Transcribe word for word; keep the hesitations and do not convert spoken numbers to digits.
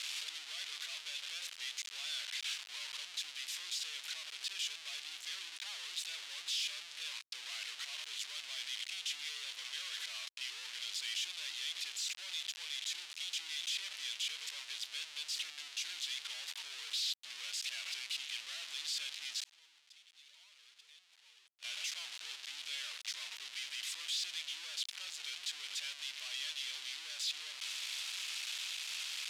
Little Ryder Cup at Bethpage Black. Welcome to the first day of competition by the very powers that once shunned him. The Ryder Cup is run by the P G A of America, the organization that yanked its twenty twenty-two P G A Championship from his Bedminster, New Jersey golf course. U S Captain Keegan Bradley said he's, quote, deeply honored, end quote, that Trump will be there. Trump will be the first sitting U S president to attend the biennial U S Europe